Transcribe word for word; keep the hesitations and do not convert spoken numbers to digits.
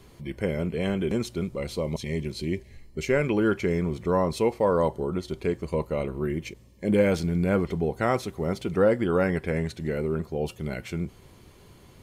depend, and in instant by some agency, the chandelier chain was drawn so far upward as to take the hook out of reach, and as an inevitable consequence to drag the orangutans together in close connection.